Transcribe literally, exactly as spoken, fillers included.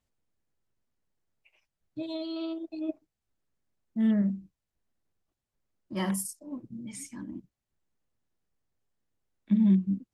へえ。うん。いや、そうなんですよね。うん。